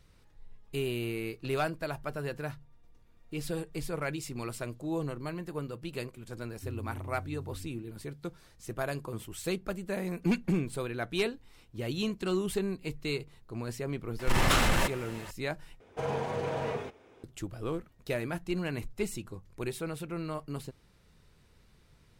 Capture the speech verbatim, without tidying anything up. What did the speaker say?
eh, levanta las patas de atrás. Eso es, eso es rarísimo. Los zancudos normalmente cuando pican, que lo tratan de hacer lo más rápido posible, ¿no es cierto?, se paran con sus seis patitas en, sobre la piel, y ahí introducen, este, como decía mi profesor de la universidad, chupador, que además tiene un anestésico. Por eso nosotros no, no se...